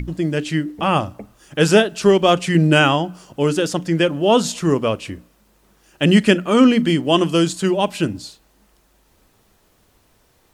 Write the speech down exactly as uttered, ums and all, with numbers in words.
something that you are. Is that true about you now, or is that something that was true about you? And you can only be one of those two options.